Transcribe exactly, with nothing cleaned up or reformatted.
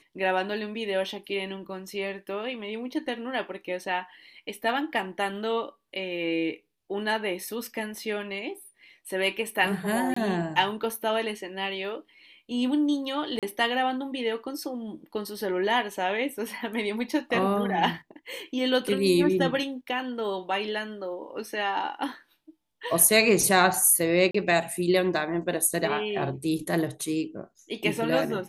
grabándole un video a Shakira en un concierto y me dio mucha ternura porque, o sea, estaban cantando eh, una de sus canciones, se ve que están como ahí Ajá. a un costado del escenario y un niño le está grabando un video con su, con su celular, ¿sabes? O sea, me dio mucha Oh, ternura. Y el qué otro niño está divino. brincando, bailando, o sea, O sea que ya se ve que perfilan también para ser a- sí. artistas los chicos. Y que Y son los claro. dos